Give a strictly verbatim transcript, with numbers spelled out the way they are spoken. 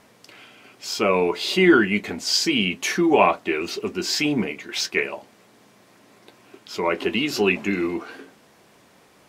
So here you can see two octaves of the C major scale. So I could easily do